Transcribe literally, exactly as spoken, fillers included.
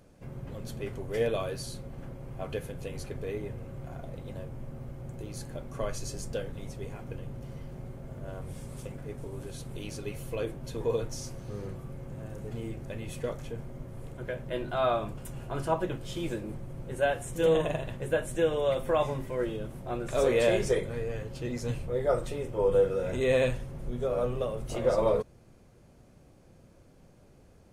once people realise how different things could be, and uh, you know, these crises don't need to be happening, um, I think people will just easily float towards mm. uh, the new a new structure. Okay, and um, on the topic of cheesing, is that still is that still a problem for you on this? Oh yeah, cheesing. Oh yeah, cheesing. Well, you got the cheese board over there. Yeah, we got a lot of cheese.